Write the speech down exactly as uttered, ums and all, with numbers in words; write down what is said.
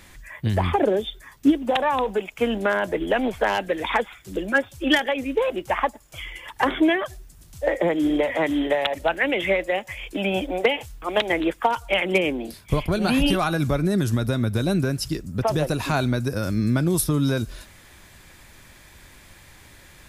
تحرش يبقى راهو بالكلمة باللمسة بالحس بالمس إلى غير ذلك. حتى احنا البرنامج هذا اللي عملنا لقاء إعلامي. وقبل ما أحكيوا على البرنامج مدام مدالندا، أنت بطبيعة الحال ما نوصل